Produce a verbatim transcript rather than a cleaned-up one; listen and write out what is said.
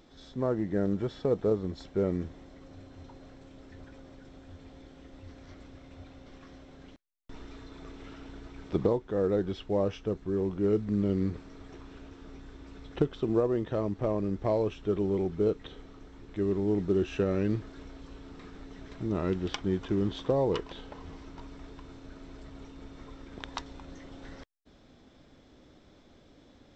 snug again, just so it doesn't spin. The belt guard I just washed up real good, and then took some rubbing compound and polished it a little bit, give it a little bit of shine. Now I just need to install it.